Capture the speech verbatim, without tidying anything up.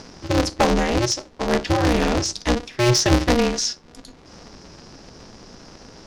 includes ballets, oratorios, and three symphonies.